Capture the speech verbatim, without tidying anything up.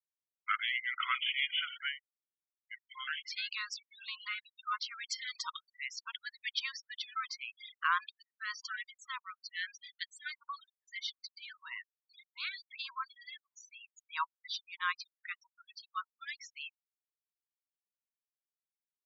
having a conscientious thing. Take as ruling Labour Party return to office, but with a reduced majority and for the first time in several terms, a sizable opposition to deal with. The N P won eleven seats, the opposition United Progressive Party won five seats.